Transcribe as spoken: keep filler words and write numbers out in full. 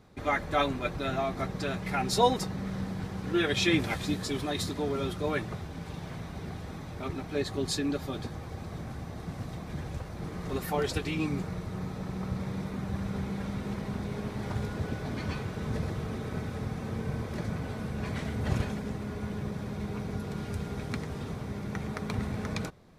Back down, but uh, that got uh, cancelled. A bit of a shame actually, because it was nice to go where I was going. Out in a place called Cinderford, or the Forest of Dean.